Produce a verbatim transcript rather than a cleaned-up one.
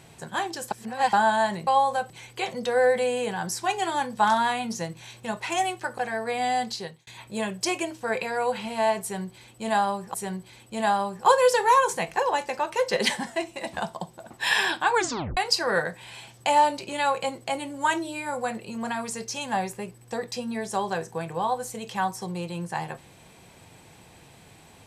and I'm just having fun and all up getting dirty, and I'm swinging on vines and, you know, panning for a wrench and, you know, digging for arrowheads and, you know, and, you know, oh, there's a rattlesnake. Oh, I think I'll catch it. You know, I was an adventurer. And, you know, and, and in one year when, when I was a teen, I was like thirteen years old, I was going to all the city council meetings. I had a